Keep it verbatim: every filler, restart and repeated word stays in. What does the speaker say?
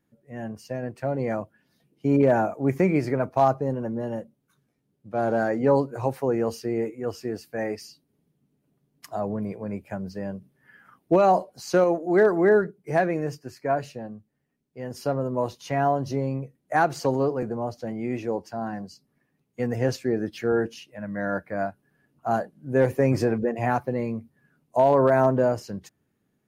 in San Antonio. He, uh, we think he's going to pop in in a minute, but uh, you'll hopefully you'll see it. You'll see his face uh, when he when he comes in. Well, so we're we're having this discussion in some of the most challenging, absolutely the most unusual times in the history of the church in America. Uh, there are things that have been happening all around us and